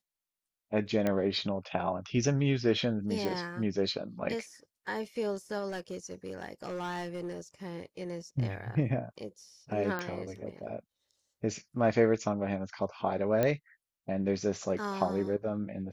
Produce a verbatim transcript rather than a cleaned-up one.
a generational talent. He's a musician's music Yeah. musician. Like, It's I feel so lucky to be like alive in this kind in this era. yeah, It's I totally nice, get man. that. His my favorite song by him is called Hideaway, and there's this like Uh polyrhythm in the